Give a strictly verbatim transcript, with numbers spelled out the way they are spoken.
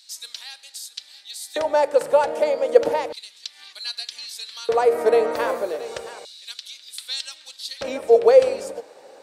Still mad because God came and you're packing it. But now that he's in my life, it ain't happening. And I'm getting fed up with your evil ways.